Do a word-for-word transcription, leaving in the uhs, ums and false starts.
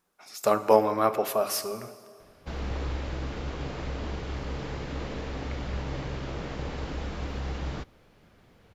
C'est le bon moment pour faire ça, là.